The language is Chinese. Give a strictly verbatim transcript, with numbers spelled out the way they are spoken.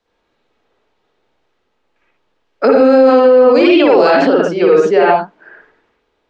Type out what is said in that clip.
呃，我也有玩手机游戏啊。